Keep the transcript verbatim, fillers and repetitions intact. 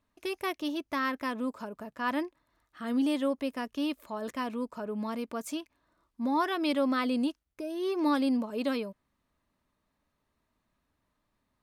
नजिकैका केही तारका रुखहरूका कारण हामीले रोपेका केही फलका रुखहरू मरेपछि म र मेरो माली निकै मलिन भइरह्यौँ।